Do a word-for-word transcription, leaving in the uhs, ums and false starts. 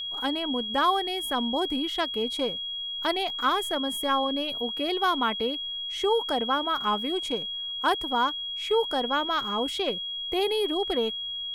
અને મુદ્દાઓને સંબોધી શકે છે અને આ સમસ્યાઓને ઉકેલવા માટે શું કરવામાં આવ્યું છે અથવા શું કરવામાં આવશે તેની રૂપરેખ